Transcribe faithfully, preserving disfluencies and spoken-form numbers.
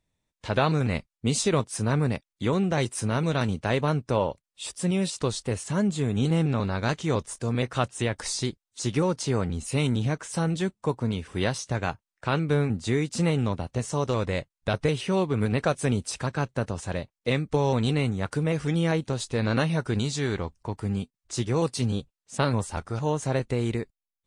忠宗、三代綱宗、四代綱村に大番頭、出入使としてさんじゅうにねんの長きを務め活躍し、知行地をにせんにひゃくさんじゅっこくに増やしたが、寛文じゅういちねんの伊達騒動で、伊達兵部宗勝に近かったとされ、延保にねん役目不似合いとしてななひゃくにじゅうろっこくに、知行地に、さんを冊封されている。